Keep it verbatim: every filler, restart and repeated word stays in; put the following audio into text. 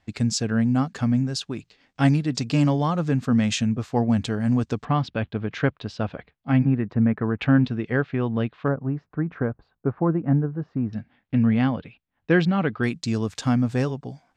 considering not coming this week. I needed to gain a lot of information before winter, and with the prospect of a trip to Suffolk, I needed to make a return to the airfield lake for at least three trips before the end of the season. In reality, there's not a great deal of time available.